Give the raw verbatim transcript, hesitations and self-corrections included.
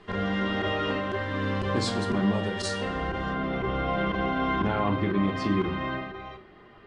This was my mother's. Now I'm giving it to you.